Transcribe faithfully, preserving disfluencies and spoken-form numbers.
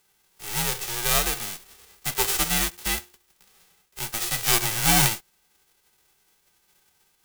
in linea generale vi, vi posso dire che in questi giorni l'unico